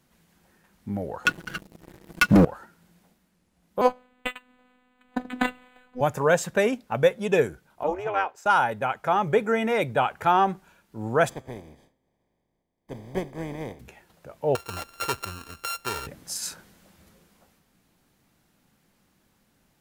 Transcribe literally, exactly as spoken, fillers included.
More. More. Oh. Want the recipe? I bet you do. O'Neill Outside dot com, Big Green Egg dot com, recipes. The Big Green Egg, the ultimate cooking experience.